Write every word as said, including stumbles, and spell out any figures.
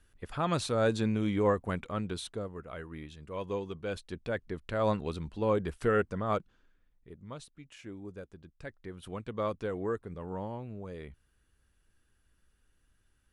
If homicides in New York went undiscovered, I reasoned, although the best detective talent was employed to ferret them out, it must be true that the detectives went about their work in the wrong way.